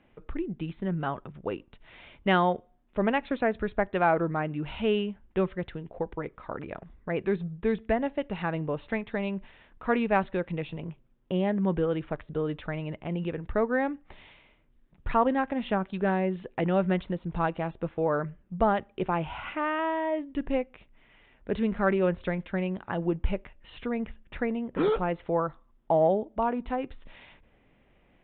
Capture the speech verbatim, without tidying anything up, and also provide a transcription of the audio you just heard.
a pretty decent amount of weight. Now, from an exercise perspective, I would remind you, hey, don't forget to incorporate cardio, right? There's there's benefit to having both strength training, cardiovascular conditioning, and mobility flexibility training in any given program. Probably not going to shock you guys. I know I've mentioned this in podcasts before, but if I had to pick between cardio and strength training, I would pick strength training that applies for all body types.